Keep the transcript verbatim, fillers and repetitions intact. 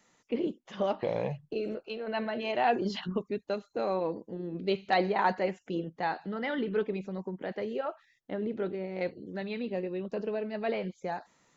scritto Ok. in, in una maniera, diciamo, piuttosto mm, dettagliata e spinta. Non è un libro che mi sono comprata io, è un libro che una mia amica che è venuta a trovarmi a Valencia